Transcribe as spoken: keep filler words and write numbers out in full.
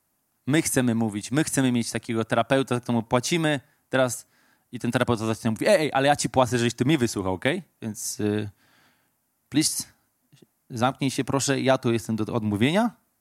My chcemy mówić, my chcemy mieć takiego terapeuta, któremu płacimy teraz i ten terapeuta zacznie mówić, ej, ej, ale ja ci płacę, żebyś ty mnie wysłuchał, okej? Okay? Więc y, please, zamknij się proszę, ja tu jestem do odmówienia.